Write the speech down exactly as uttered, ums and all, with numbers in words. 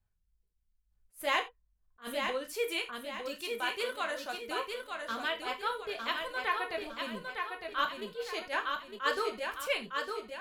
Sir, আমি বলছি যে আমি টিকিট বাতিল করা সত্ত্বেও আমার অ্যাকাউন্টে এখনো টাকাটা ঢোকেনি। আপনি কি সেটা আদৌ দেখছেন? আদৌ